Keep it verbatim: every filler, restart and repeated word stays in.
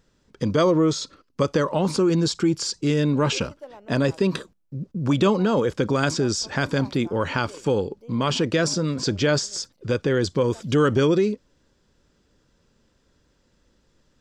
in Belarus, but they're also in the streets in Russia. And I think we don't know if the glass is half empty or half full. Masha Gessen suggests that there is both durability